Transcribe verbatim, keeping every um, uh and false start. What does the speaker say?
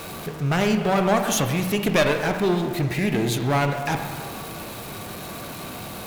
Made by Microsoft. You think about it, Apple computers run app